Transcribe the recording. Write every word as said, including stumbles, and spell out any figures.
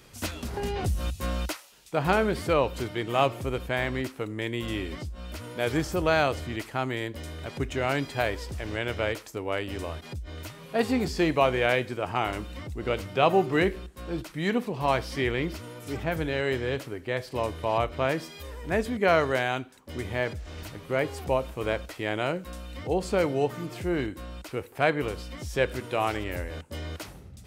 The home itself has been loved for the family for many years. Now this allows for you to come in and put your own taste and renovate to the way you like. As you can see by the age of the home, we've got double brick, there's beautiful high ceilings, we have an area there for the gas log fireplace, and as we go around we have a great spot for that piano, also walking through to a fabulous separate dining area.